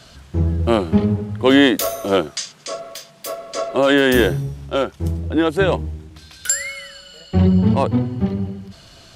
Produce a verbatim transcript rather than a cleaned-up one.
어, 거기, 예. 아, 예, 예. 예. 안녕하세요. 아,